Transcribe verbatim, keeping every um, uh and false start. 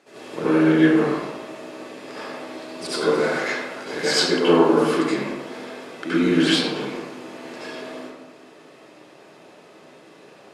What are we gonna do, bro? Let's go back. I think I skipped over a freaking beat or something.